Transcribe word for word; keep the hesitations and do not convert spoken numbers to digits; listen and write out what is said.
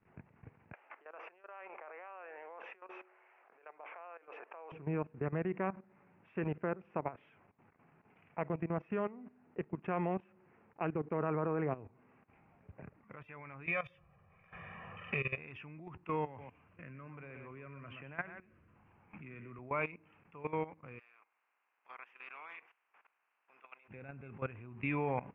y a la señora encargada de negocios de la Embajada de los Estados Unidos de América, Jennifer Savage. A continuación, escuchamos al doctor Álvaro Delgado. Gracias, buenos días. Eh, es un gusto, en nombre del Gobierno Nacional y del Uruguay, todo, eh, para recibir hoy, junto con el integrante del Poder Ejecutivo,